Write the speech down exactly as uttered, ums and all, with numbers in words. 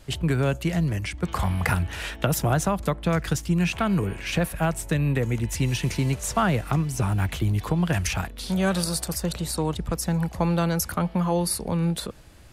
gehört, die ein Mensch bekommen kann. Das weiß auch Doktor Christine Standl, Chefärztin der Medizinischen Klinik zwei am Sana Klinikum Remscheid. Ja, das ist tatsächlich so. Die Patienten kommen dann ins Krankenhaus und